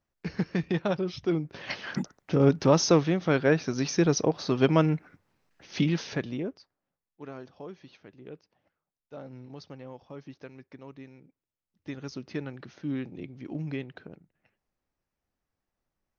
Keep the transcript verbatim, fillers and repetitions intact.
Ja, das stimmt. Du, du hast auf jeden Fall recht. Also ich sehe das auch so, wenn man viel verliert oder halt häufig verliert, dann muss man ja auch häufig dann mit genau den, den resultierenden Gefühlen irgendwie umgehen können.